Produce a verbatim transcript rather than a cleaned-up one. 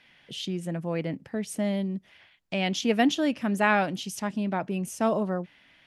She's an avoidant person. And she eventually comes out and she's talking about being so over